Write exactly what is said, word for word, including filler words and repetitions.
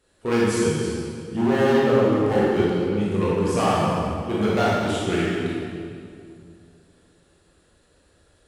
For instance, you all know the pulpit of Niccolo Pisano in the baptistry